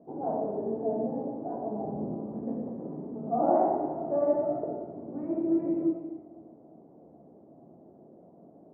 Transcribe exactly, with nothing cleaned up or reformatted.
Alright, ladies, ten minutes. That one off. Alright, so really, really